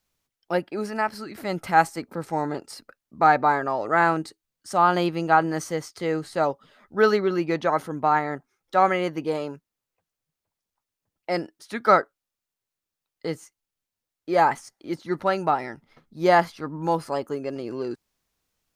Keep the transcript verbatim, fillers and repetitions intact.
Like, it was an absolutely fantastic performance by Bayern all around. Son even got an assist too, so really, really good job from Bayern. Dominated the game. And Stuttgart, it's, yes, it's, you're playing Bayern. Yes, you're most likely going to lose.